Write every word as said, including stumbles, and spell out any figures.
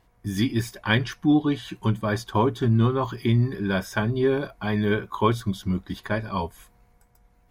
Sie ist einspurig und weist heute nur noch in La Sagne eine Kreuzungsmöglichkeit auf.